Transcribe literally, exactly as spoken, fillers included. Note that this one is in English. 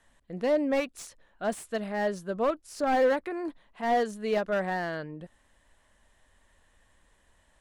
And then, mates, us that has the boats, I reckon, has the upper hand."